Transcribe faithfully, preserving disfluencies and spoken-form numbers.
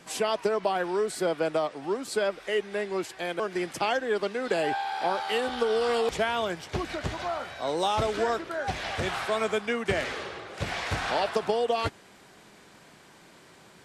Shot there by Rusev, and uh, Rusev, Aiden English, and the entirety of the New Day are in the Royal Challenge. A lot of work in front of the New Day. Off the Bulldog.